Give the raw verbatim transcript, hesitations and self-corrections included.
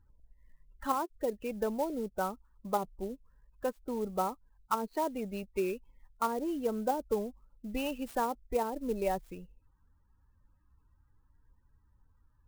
ਖ਼ਾਸ ਕਰਕੇ ਦੱਮੋ ਨੂੰ ਤਾਂ ਬਾਪੂ, ਕਸਤੂਰਬਾ, ਆਸ਼ਾ ਦੀਦੀ ਤੇ ਆਰੀਯਮਦਾ ਤੋਂ ਬੇਹਿਸਾਬ ਪਿਆਰ ਮਿਲਿਆ ਸੀ.